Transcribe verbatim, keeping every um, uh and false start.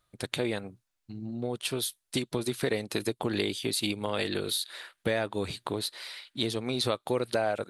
Cuenta que habían muchos tipos diferentes de colegios y modelos pedagógicos y eso me hizo acordar